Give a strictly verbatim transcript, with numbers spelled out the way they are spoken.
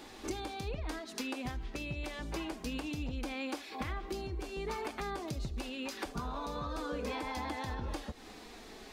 day, Ashby. Happy, happy B-Day. Happy B-Day, Ashby. Oh, yeah.